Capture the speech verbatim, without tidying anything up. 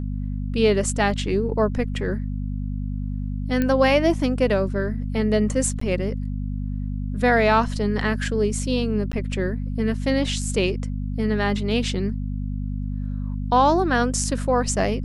be it a statue or picture. And the way they think it over and anticipate it, very often actually seeing the picture in a finished state in imagination, all amounts to foresight